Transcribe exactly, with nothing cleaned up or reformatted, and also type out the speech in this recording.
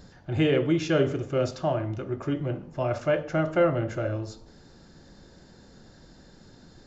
And here we show for the first time that recruitment via pheromone trails